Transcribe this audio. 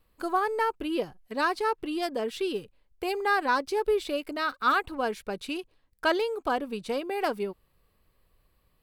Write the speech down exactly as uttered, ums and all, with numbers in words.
કવાનના પ્રિય રાજા પ્રિયદર્શીએ તેમના રાજ્યાભિષેકના આઠ વર્ષ પછી કલિંગ પર વિજય મેળવ્યો.